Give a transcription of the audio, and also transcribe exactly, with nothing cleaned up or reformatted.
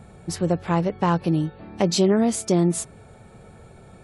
with a private balcony, a generous dense